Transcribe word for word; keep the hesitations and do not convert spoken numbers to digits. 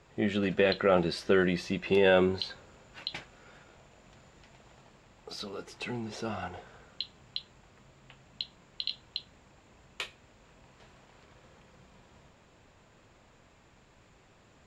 Usually background is thirty C P Ms. So let's turn this on.